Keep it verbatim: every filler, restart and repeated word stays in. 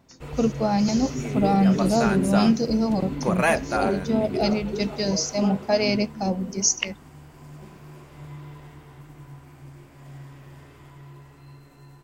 kurwanya no kurandura burundu ihohoterwa iryo ari ryo ryose mu karere ka Bugesera.